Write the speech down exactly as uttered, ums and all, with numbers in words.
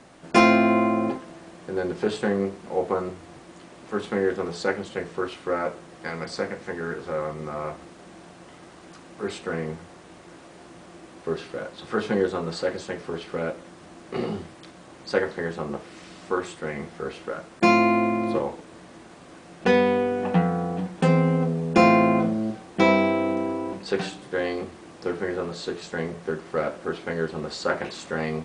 and then the fifth string open, first finger is on the second string, first fret, and my second finger is on the first string, first fret. So first finger is on the second string, first fret, second finger is on the first string, first fret. So sixth string, third finger is on the sixth string, third fret, first finger is on the second string,